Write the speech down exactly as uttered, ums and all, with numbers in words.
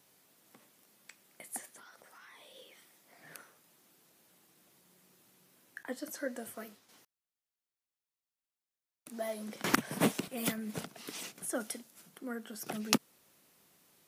It's a thug life. I just heard this like bang, and so to, we're just gonna be